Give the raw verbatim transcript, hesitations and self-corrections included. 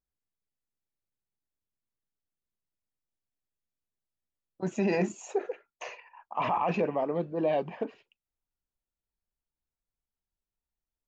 وسيس. عشر معلومات بلا هدف.